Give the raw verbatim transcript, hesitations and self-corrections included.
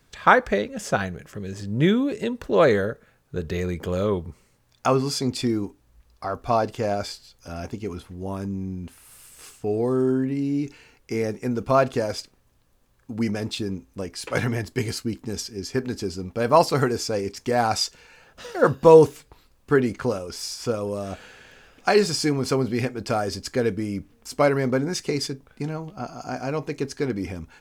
high-paying assignment from his new employer, the Daily Globe. I was listening to our podcast, uh, I think it was one forty, and in the podcast, we mentioned like Spider-Man's biggest weakness is hypnotism, but I've also heard us say it's gas. They're both pretty close. So uh, I just assume when someone's being hypnotized, it's going to be Spider-Man. But in this case, it, you know, I, I don't think it's going to be him.